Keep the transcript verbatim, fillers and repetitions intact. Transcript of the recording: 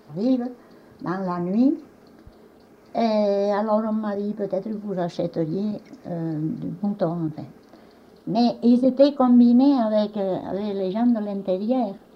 vive dans la nuit. Et alors on m'a dit, peut-être vous achèteriez euh, du mouton, enfin. Mais ils étaient combinés avec, avec les gens de l'intérieur.